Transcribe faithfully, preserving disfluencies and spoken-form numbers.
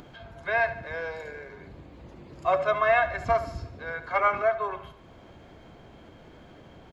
ve e, atamaya esas e, kararlar doğrultusunda